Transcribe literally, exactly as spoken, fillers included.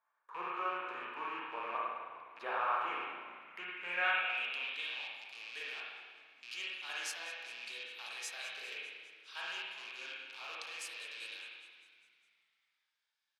ᱯᱷᱩᱨᱜᱟᱹᱞ ᱛᱨᱤᱯᱩᱨᱤ ᱯᱚᱱᱚᱛ ᱡᱟᱦᱟᱸ ᱦᱤᱱ ᱴᱤᱯᱮᱨᱟ ᱧᱩᱛᱩᱢ ᱛᱮᱦᱚᱸ ᱩᱯᱨᱩᱢ ᱞᱮᱱᱟ ᱜᱮᱞ ᱟᱨᱮ ᱥᱟᱭ ᱯᱩᱱ ᱜᱮᱞ ᱟᱨᱮ ᱥᱟᱹᱦᱤᱛ ᱨᱮ ᱦᱟᱹᱞᱤ ᱯᱷᱩᱨᱜᱟᱹᱞ ᱵᱷᱟᱨᱚᱛ ᱨᱮ ᱥᱮᱞᱮᱫ ᱞᱮᱱᱟ।